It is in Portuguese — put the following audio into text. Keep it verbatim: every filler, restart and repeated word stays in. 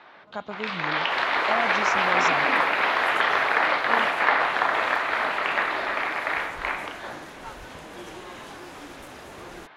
capa vermelha. Ela disse em voz alta.